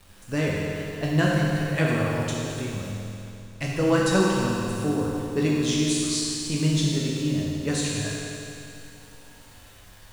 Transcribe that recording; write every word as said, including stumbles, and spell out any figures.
there, and nothing could ever alter the feeling. And though I told him before that it was useless, he mentioned it again yesterday.